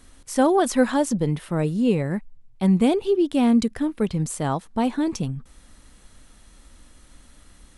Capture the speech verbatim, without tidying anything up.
So was her husband for a year, and then he began to comfort himself by hunting.